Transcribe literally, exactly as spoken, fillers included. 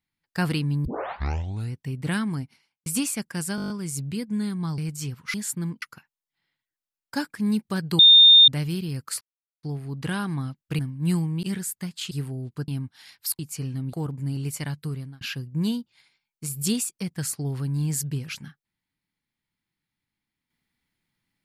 Ко времени этой драмы здесь оказалась бедная малая девушка, местнымка. Как ни подобно доверие к слову драма, при этом не умея расточить его опытом в скучительном горбной литературе наших дней, здесь это слово неизбежно.